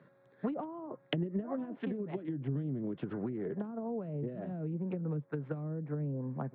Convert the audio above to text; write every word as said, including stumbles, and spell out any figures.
We all... And it never has to do with what you're dreaming, which is weird. Not always. Yeah. No, you can give the most bizarre dream, like